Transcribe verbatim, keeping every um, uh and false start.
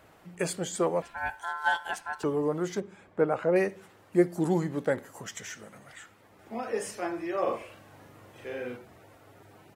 اسمش صحبت صداگانه بشه، بالاخره یک گروهی بودن که کشته شدن همشون. ما اسفندیار که